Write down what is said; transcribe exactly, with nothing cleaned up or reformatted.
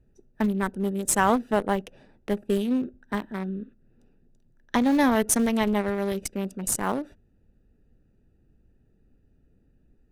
I mean, not the movie itself, but like the theme. I, um, I don't know. It's something I've never really experienced myself.